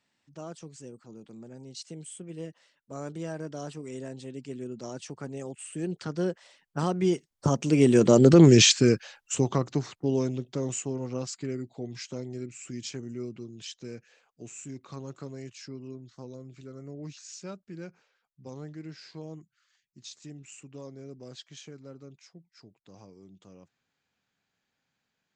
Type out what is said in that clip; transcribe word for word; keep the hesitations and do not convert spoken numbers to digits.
daha çok zevk alıyordum. Ben hani içtiğim su bile bana bir yerde daha çok eğlenceli geliyordu. Daha çok hani o suyun tadı daha bir tatlı geliyordu, anladın mı işte. Sokakta futbol oynadıktan sonra rastgele bir komşudan gelip su içebiliyordun işte. O suyu kana kana içiyordun falan filan. Hani o hissiyat bile bana göre şu an içtiğim sudan ya da başka şeylerden çok çok daha ön taraf.